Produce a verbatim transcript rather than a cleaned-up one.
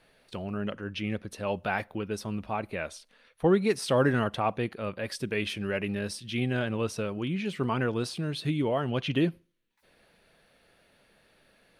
Stoner and Doctor Gina Patel back with us on the podcast. Before we get started on our topic of extubation readiness, Gina and Alyssa, will you just remind our listeners who you are and what you do?